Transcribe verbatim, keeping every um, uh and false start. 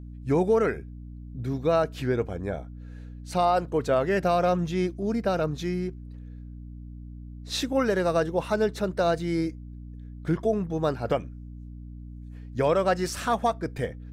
요거를 누가 기회로 봤냐? 산골짜기의 다람쥐 우리 다람쥐 시골 내려가가지고 하늘 천따지 글 공부만 하던 여러가지 사화 끝에